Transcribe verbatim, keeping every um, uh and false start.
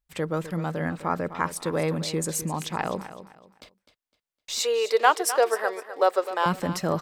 after both her mother and father passed away when she was a small child. She did not discover her love of math until